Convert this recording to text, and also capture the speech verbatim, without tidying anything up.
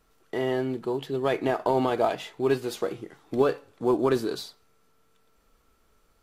and go to the right. Now, oh my gosh, what is this right here? What what what is this?